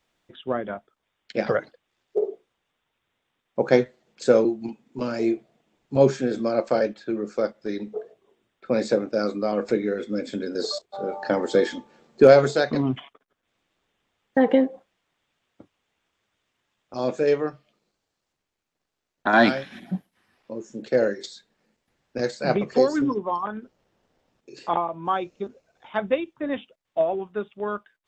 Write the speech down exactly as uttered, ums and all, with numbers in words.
write-up. Yeah. Correct. Okay, so my motion is modified to reflect the twenty-seven thousand dollar figure as mentioned in this uh, conversation. Do I have a second? Mm-hmm. Second. All in favor? Aye. Aye. Motion carries. Next application. Before we move on, uh, Mike, have they finished all of this work?